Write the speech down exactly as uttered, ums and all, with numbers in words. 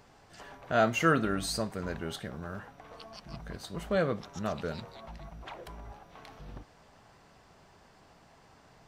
Uh, I'm sure there's something they just can't remember. Okay, so which way have I not been?